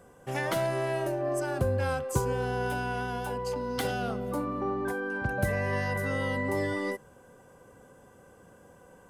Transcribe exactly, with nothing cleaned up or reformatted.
Hands under touch, love I never knew.